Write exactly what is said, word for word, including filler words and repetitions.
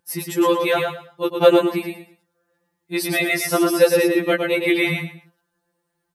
चुनौतियां उत्पन्न होती। इसमें इस समस्या से निपटने के लिए